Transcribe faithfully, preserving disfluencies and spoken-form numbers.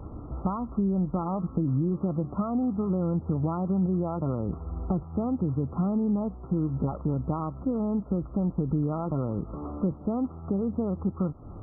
Fasci involves the use of a tiny balloon to widen the artery. A stent is a tiny med tube that your doctor inserts into the artery. The stent stays there to prevent